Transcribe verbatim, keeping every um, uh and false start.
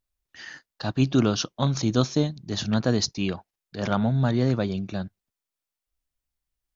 capítulos once y doce de Sonata de estío, de Ramón María de Valle-Inclán.